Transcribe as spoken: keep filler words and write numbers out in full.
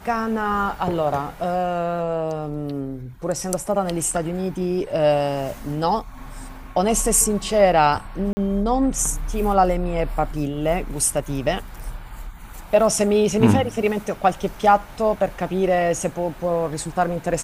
Americana, allora, ehm, pur essendo stata negli Stati Uniti, eh, no. Onesta e sincera, non stimola le mie papille gustative, però se mi, se mi fai Mm. riferimento a qualche piatto per capire se può, può risultarmi interessante.